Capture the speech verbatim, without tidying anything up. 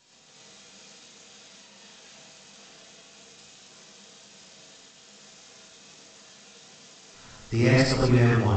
The S W M one